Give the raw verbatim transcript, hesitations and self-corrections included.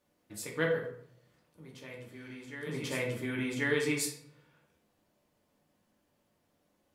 Sick Ripper. Let me change a few of these jerseys. Let me change a few of these jerseys.